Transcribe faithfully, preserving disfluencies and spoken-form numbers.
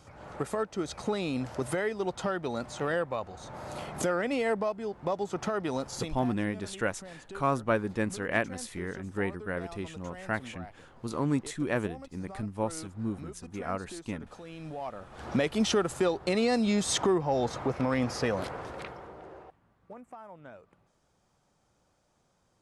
referred to as clean, with very little turbulence or air bubbles. If there are any air bubble, bubbles or turbulence, the pulmonary distress caused by the denser atmosphere and greater gravitational attraction was only too evident in the convulsive movements of the outer skin. Clean water, making sure to fill any unused screw holes with marine sealant. One final note.